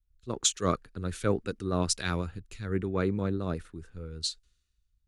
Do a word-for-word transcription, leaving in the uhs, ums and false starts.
Clock struck, and I felt that the last hour had carried away my life with hers.